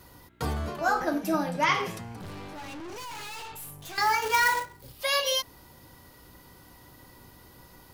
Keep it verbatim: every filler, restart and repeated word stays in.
Welcome to our next challenge.